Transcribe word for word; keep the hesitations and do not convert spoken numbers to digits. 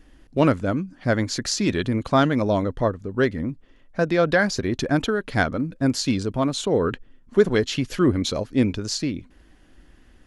One of them, having succeeded in climbing along a part of the rigging, had the audacity to enter a cabin and seize upon a sword, with which he threw himself into the sea.